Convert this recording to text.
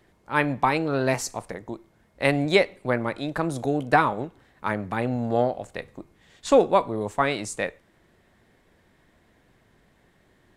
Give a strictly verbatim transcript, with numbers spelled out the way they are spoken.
I'm buying less of that good. And yet, when my incomes go down, I'm buying more of that good. So what we will find is that